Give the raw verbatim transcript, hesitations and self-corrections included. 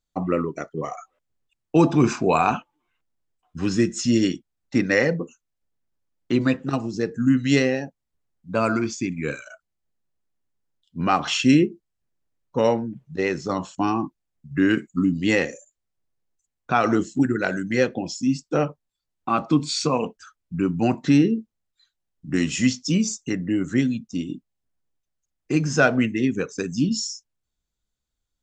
locatoire. Autrefois, vous étiez ténèbres et maintenant vous êtes lumière dans le Seigneur. Marchez comme des enfants de lumière, car le fruit de la lumière consiste en toutes sortes de bonté, de justice et de vérité. Examinez, verset dix,